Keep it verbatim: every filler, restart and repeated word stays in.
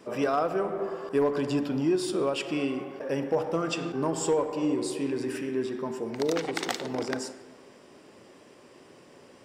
viável. Eu acredito nisso, eu acho que é importante não só aqui os filhos e filhas de Campo Formoso, os campoformosenses